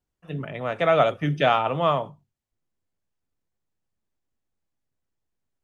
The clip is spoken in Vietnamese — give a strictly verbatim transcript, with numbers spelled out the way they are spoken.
trên mạng mà cái đó gọi là filter đúng không?